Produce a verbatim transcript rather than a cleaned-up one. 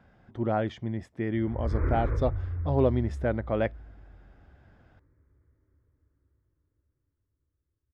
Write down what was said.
Kulturális minisztérium az a tárca, ahol a miniszternek a leg